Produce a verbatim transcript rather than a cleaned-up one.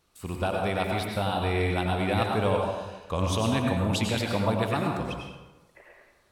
disfrutar de la fiesta de la Navidad, pero con sones, con músicas y con bailes flamencos.